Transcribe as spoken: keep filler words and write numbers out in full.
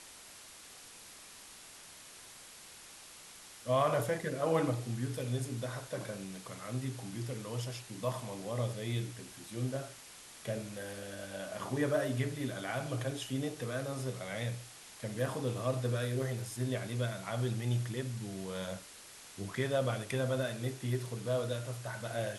اه انا فاكر اول ما الكمبيوتر نزل ده، حتى كان كان عندي الكمبيوتر اللي هو شاشته ضخمه لورا زي التلفزيون ده. كان آه، اخويا بقى يجيب لي الالعاب، ما كانش فيه نت بقى انزل العاب. كان بياخد الهارد بقى يروح ينزل لي عليه بقى العاب الميني كليب و... وكده. بعد كده بدأ النت يدخل بقى، بدأت افتح بقى